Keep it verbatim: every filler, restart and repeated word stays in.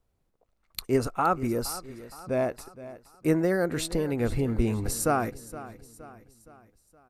is obvious that in their understanding of him being Messiah,